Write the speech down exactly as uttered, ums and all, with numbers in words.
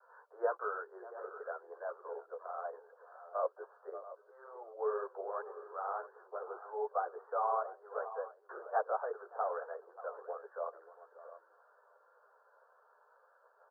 The Emperor is naked on the inevitable demise of the state. You were born in Iran when it was ruled by the Shah, and you write that at the height of his power in nineteen seventy-one, the Shah